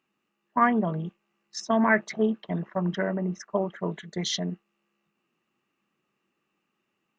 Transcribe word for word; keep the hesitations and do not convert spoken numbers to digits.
Finally, some are taken from Germany's cultural tradition.